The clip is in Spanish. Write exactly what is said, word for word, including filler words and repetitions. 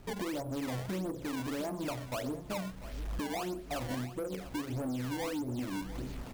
que las relaciones entre ambas parejas se van a romper irremediablemente.